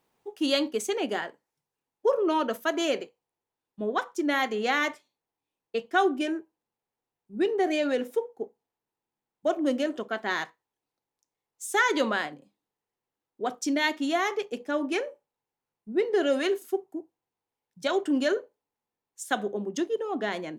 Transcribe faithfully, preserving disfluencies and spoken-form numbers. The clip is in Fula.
Hukiyanke Sénégal ɓurnoɗo fadeede mo wattinaade yaadi e kawgel windarewel fukko boɗgo ngel to Qatar. Sadio Mané wattinaaki yaade e kawgel windarewel fukko jawtungel sabu omo jogino gañal.